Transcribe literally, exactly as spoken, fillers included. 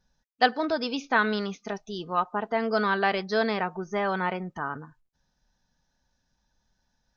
Dal punto di vista amministrativo appartengono alla regione Raguseo-Narentana.